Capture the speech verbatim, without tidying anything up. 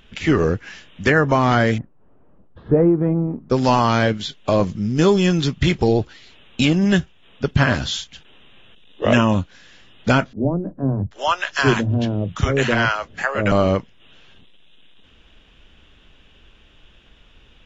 cure, thereby saving the lives of millions of people in the past. Right. Now, that one act, one act could have, could have uh,